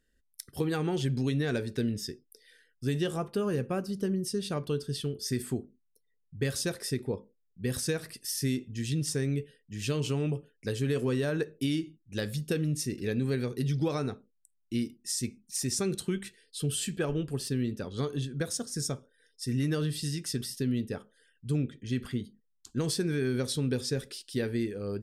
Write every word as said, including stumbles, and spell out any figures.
Premièrement, j'ai bourriné à la vitamine C. Vous allez dire, Raptor, il n'y a pas de vitamine C chez Raptor Nutrition? C'est faux. Berserk, c'est quoi? Berserk, c'est du ginseng, du gingembre, de la gelée royale et de la vitamine C, et, la nouvelle et du guarana. Et ces, ces cinq trucs sont super bons pour le système immunitaire. Berserk, c'est ça. C'est l'énergie physique, c'est le système immunitaire. Donc, j'ai pris l'ancienne version de Berserk qui avait euh,